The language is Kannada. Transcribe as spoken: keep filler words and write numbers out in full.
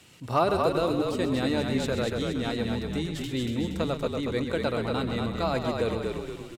ಭಾರತದ ಮುಖ್ಯ ನ್ಯಾಯಾಧೀಶರಾಗಿ ನ್ಯಾಯಮೂರ್ತಿ ಶ್ರೀ ನೂಥಲಪತಿ ವೆಂಕಟರಮಣ ನೇಮಕ ಆಗಿದ್ದರು.